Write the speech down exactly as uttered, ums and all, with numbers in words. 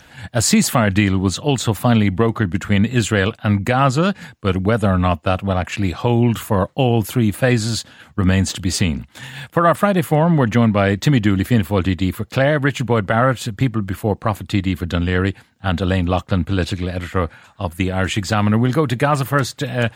A ceasefire deal was also finally brokered between Israel and Gaza, but whether or not that will actually hold for all three phases remains to be seen. For our Friday Forum, we're joined by Timmy Dooley, Fianna Fáil T D for Clare, Richard Boyd Barrett, People Before Profit T D for Dún Laoghaire, and Elaine Loughlin, political editor of the Irish Examiner. We'll go to Gaza first. Uh,